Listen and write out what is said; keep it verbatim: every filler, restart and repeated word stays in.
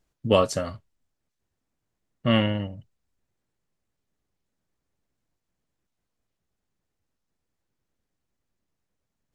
おばあちゃん。うん。